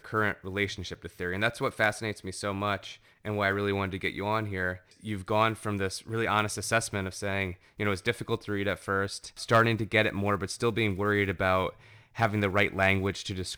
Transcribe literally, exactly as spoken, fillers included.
current relationship to theory. And that's what fascinates me so much and why I really wanted to get you on here. You've gone from this really honest assessment of saying, you know, it's difficult to read at first, starting to get it more, but still being worried about having the right language to describe